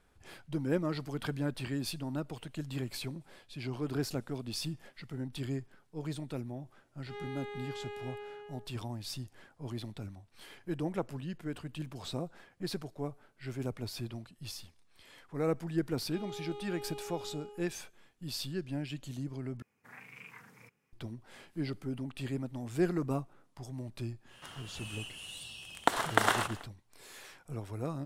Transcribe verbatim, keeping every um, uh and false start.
De même, hein, je pourrais très bien tirer ici dans n'importe quelle direction. Si je redresse la corde ici, je peux même tirer horizontalement. Hein, je peux maintenir ce poids en tirant ici horizontalement. Et donc la poulie peut être utile pour ça, et c'est pourquoi je vais la placer donc ici. Voilà, la poulie est placée, donc si je tire avec cette force F ici, eh bien j'équilibre le bloc. Et je peux donc tirer maintenant vers le bas pour monter euh, ce bloc euh, de béton. Alors voilà. Hein.